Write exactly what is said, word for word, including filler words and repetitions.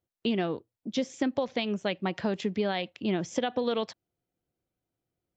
you know, just simple things like my coach would be like, you know, sit up a little